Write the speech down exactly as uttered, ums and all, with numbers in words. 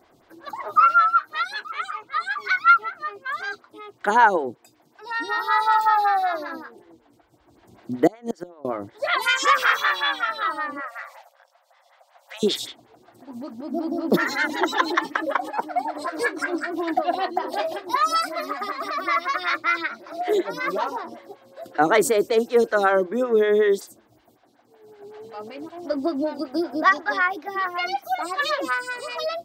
Cow. Dinosaur. Fish. Okay, say thank you to our viewers. Bye guys.